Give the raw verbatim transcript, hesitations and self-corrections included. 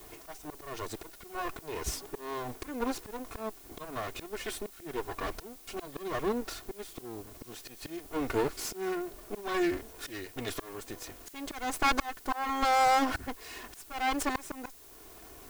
Asta mă deranjează, pentru că nu alcănesc. În primul rând sperăm ca doamna Chebuș să nu fie revocată și în al doilea rând, ministrul justiției încă să nu mai fie ministrul justiției. Sincer, în stadiul actual, speranțele sunt